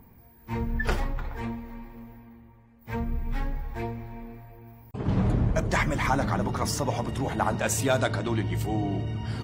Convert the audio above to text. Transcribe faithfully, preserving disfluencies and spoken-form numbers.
بتحمل حالك على بكره الصبح وبتروح لعند اسيادك هدول اللي فوق